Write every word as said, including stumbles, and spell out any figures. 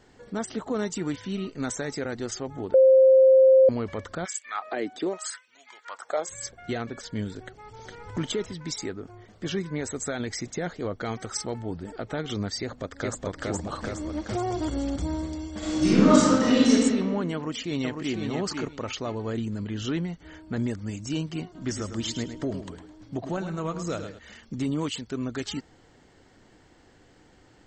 Нас легко найти в эфире на сайте Радио Свобода. Мой подкаст на iTunes, Google Podcasts, Яндекс.Мьюзик. Включайтесь в беседу. Пишите мне в социальных сетях и в аккаунтах Свободы, а также на всех подкаст-платформах. девяносто третья церемония вручения премии «Оскар» прошла в аварийном режиме на медные деньги без обычной помпы. Буквально на вокзале, где не очень-то многочисленные